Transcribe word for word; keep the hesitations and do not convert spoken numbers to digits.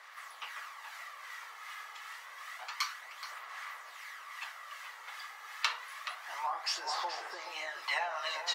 Locks this whole thing in down into